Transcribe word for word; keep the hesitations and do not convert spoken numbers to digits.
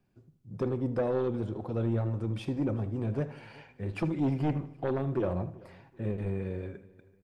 demek iddialı olabilir. O kadar iyi anladığım bir şey değil ama yine de e, çok ilgim olan bir alan. E,